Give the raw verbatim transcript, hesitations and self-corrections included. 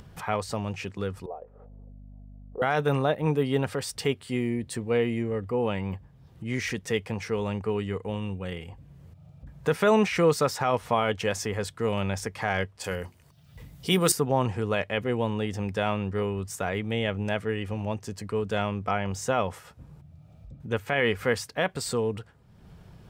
how someone should live life. Rather than letting the universe take you to where you are going, you should take control and go your own way. The film shows us how far Jesse has grown as a character. He was the one who let everyone lead him down roads that he may have never even wanted to go down by himself. The very first episode